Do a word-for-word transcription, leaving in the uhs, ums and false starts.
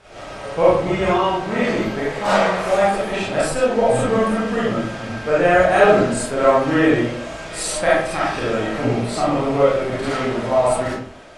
But we are really becoming quite efficient. There's still lots of room for improvement, but there are elements that are really spectacularly cool. Some of the work that we're doing with Raspberry